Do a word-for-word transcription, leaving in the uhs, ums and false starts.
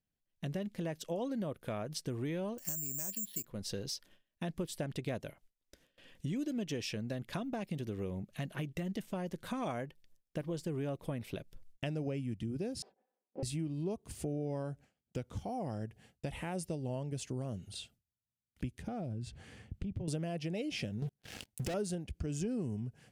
and then collects all the note cards, the real and the imagined sequences, and puts them together. You, the magician, then come back into the room and identify the card that was the real coin flip. And the way you do this is you look for the card that has the longest runs, because people's imagination doesn't presume